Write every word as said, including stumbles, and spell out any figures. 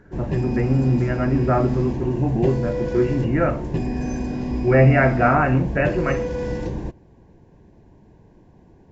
está sendo bem, bem analisado pelos, pelos robôs, né? Porque hoje em dia o R H não serve mais